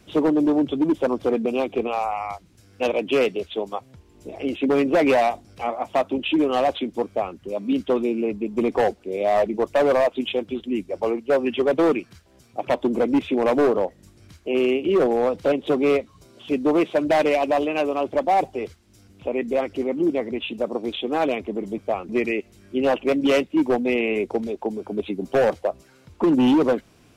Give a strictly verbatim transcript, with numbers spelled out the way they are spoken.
secondo il mio punto di vista non sarebbe neanche una, una tragedia, insomma. Simone Inzaghi ha, ha fatto un ciclo nella Lazio importante, ha vinto delle, de, delle coppe, ha riportato la Lazio in Champions League, ha valorizzato dei giocatori, ha fatto un grandissimo lavoro, e io penso che se dovesse andare ad allenare da un'altra parte sarebbe anche per lui una crescita professionale, anche per Bettano, vedere in altri ambienti come, come, come, come si comporta. Quindi io penso